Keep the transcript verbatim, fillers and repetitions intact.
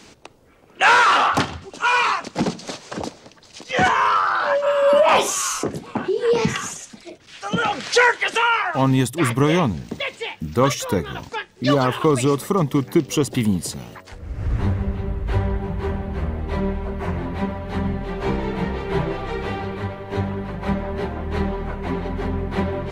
On jest uzbrojony. Dość tego. Ja wchodzę od frontu, ty przez piwnicę.